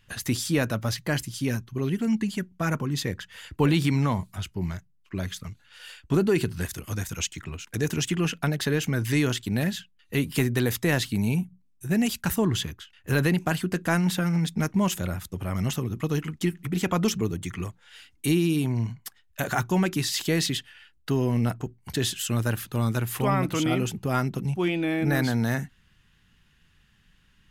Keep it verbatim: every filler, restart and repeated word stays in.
στοιχεία, τα βασικά στοιχεία του πρώτου κύκλου είναι ότι είχε πάρα πολύ σεξ. Πολύ γυμνό, ας πούμε, τουλάχιστον. Που δεν το είχε το δεύτερο, ο δεύτερος κύκλος. Ο δεύτερος κύκλος, αν εξαιρέσουμε δύο σκηνές και την τελευταία σκηνή, δεν έχει καθόλου σεξ. Δηλαδή δεν υπάρχει ούτε καν σαν στην ατμόσφαιρα αυτό το πράγμα. Ενώ στο πρώτο κύκλο υπήρχε παντού στον πρώτο κύκλο. Ή ε, ακόμα και στις σχέσεις των, ξέρεις, των, αδερφ, των αδερφών του Άντωνη, του Άντωνη. Που είναι ένας... Ναι, ναι, ναι.